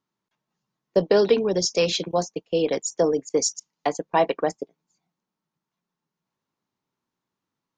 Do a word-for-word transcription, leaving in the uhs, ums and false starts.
The building where the station was located still exists as a private residence.